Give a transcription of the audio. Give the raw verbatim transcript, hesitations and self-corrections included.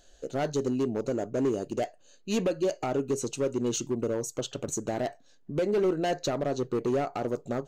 ರಾಜ್ಯದಲ್ಲಿ ಮೊದಲ ಬಲಿಯಾಗಿದೆ. ಈ ಬಗ್ಗೆ ಆರೋಗ್ಯ ಸಚಿವ ದಿನೇಶ್ ಗುಂಡೂರಾವ್ ಸ್ಪಷ್ಟಪಡಿಸಿದ್ದಾರೆ. ಬೆಂಗಳೂರಿನ ಚಾಮರಾಜಪೇಟೆಯ ಅರವತ್ನಾಲ್ಕು